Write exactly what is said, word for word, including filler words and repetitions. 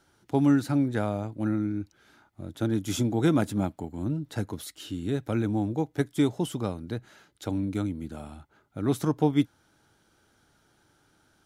보물상자 오늘 전해주신 곡의 마지막 곡은 차이콥스키의 발레 모음곡 백조의 호수 가운데 정경입니다. 로스트로포비치